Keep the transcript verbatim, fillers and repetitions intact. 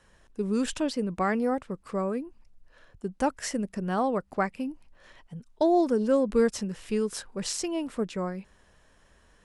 The roosters in the barnyard were crowing, the ducks in the canal were quacking, and all the little birds in the fields were singing for joy.